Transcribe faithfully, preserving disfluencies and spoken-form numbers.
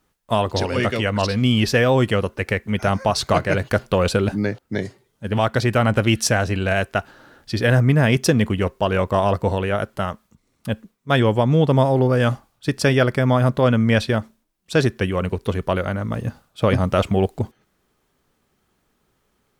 alkoholin takia. Mä olin, niin, se ei oikeuta tekemään mitään paskaa kellekään toiselle. niin, niin. Et vaikka siitä on näitä vitsejä silleen, että siis enhän minä itse niin kuin juo paljonkaan alkoholia, että, että mä juon vaan muutama oluen ja sitten sen jälkeen mä oon ihan toinen mies ja se sitten juo niin kuin tosi paljon enemmän ja se on ihan täys mulkku.